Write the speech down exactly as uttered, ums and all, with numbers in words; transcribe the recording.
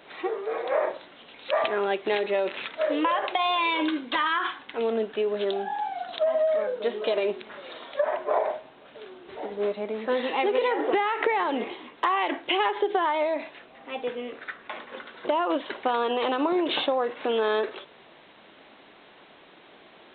No, like, no joke. My banda. I want to do him. Just kidding. It's irritating. Look at her background. I had a pacifier. I didn't. That was fun, and I'm wearing shorts in that.